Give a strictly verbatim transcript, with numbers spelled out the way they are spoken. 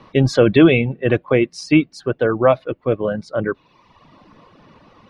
In so doing, it equates seats with their rough equivalents under